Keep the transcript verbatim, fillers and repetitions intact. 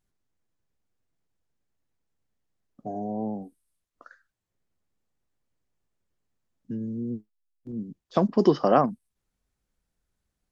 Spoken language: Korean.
어, 음, 음, 청포도사랑,